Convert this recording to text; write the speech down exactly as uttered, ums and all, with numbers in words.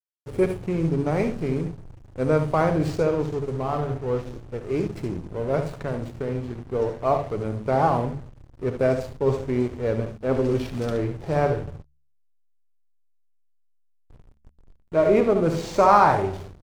fifteen to nineteen, and then finally settles with the modern horse at eighteen. Well, that's kind of strange to go up and then down if that's supposed to be an evolutionary pattern. Now, even the size